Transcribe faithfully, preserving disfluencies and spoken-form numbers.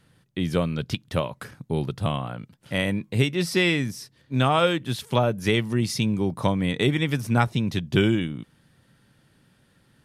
is on the TikTok all the time. And he just says, no, just floods every single comment, even if it's nothing to do.